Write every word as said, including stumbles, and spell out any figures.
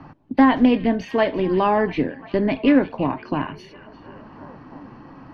That made them slightly larger than the Iroquois class.